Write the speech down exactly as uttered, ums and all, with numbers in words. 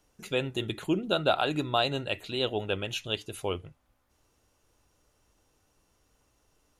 konsequent den Begründern der Allgemeinen Erklärung der Menschenrechte folgen.